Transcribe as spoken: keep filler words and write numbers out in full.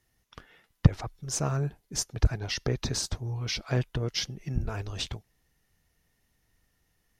Der Wappensaal ist mit einer späthistorisch altdeutschen Inneneinrichtung.